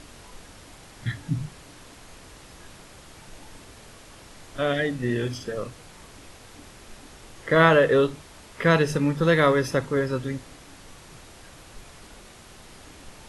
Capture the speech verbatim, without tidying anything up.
Ai, Deus do céu. Cara, eu. Cara, isso é muito legal, essa coisa do